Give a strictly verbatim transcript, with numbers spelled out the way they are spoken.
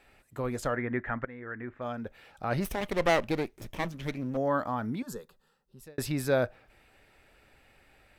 going and starting a new company or a new fund. Uh, he's talking about getting concentrating more on music. He says he's uh,